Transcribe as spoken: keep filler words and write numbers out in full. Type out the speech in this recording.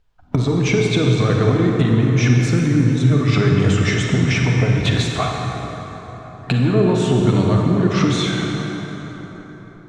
За участие в заговоре, имеющем целью низвержение существующего правительства. Генерал, особенно нахмурившись,